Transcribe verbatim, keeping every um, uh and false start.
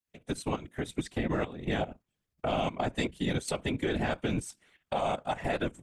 like this one, Christmas Came Early. Yeah. Um, I think, you know, something good happens uh, ahead of